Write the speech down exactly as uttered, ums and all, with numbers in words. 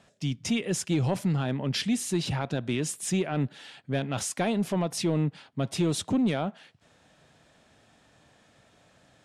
die T S G Hoffenheim und schließt sich Hertha B S C an, während nach Sky-Informationen Matheus Cunha